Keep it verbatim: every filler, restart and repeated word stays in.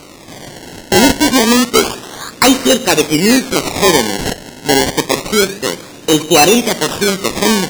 En estos momentos hay cerca de quinientos jóvenes, de los que por cierto el cuarenta por ciento son